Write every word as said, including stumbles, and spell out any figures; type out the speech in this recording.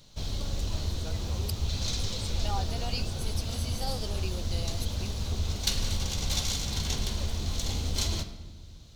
No, te lo ricordo, se ci fossi stato te lo ricorderesti.